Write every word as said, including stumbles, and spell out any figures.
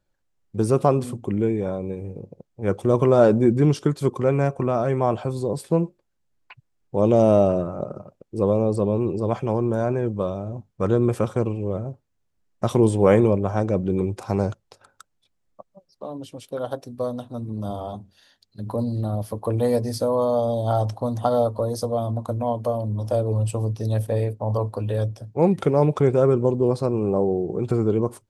بالذات عندي في الكلية يعني. هي كلها كلها دي, دي مشكلتي في الكلية، إن هي كلها قايمة على الحفظ أصلا. وأنا زمان زمان زي ما احنا قلنا يعني ب- بلم في آخر آخر أسبوعين ولا حاجة قبل الامتحانات. بقى مش مشكلة حتة بقى إن إحنا ن- نكون في الكلية دي سوا، هتكون حاجة كويسة بقى. ممكن نقعد بقى ونتقابل ونشوف الدنيا فيها إيه في موضوع الكليات ده. ممكن اه ممكن نتقابل برضو مثلا لو انت تدريبك في